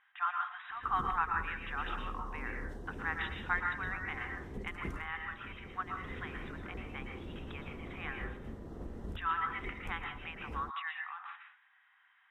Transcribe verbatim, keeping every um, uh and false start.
John was the so-called property of Joshua Aubert, a French card-swearing man, and when mad would hit one of his slaves with anything he could get in his hands. John and his companion made the long journey